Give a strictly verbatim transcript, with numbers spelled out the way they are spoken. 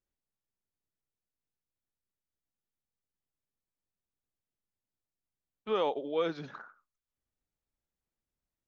对，我也觉得，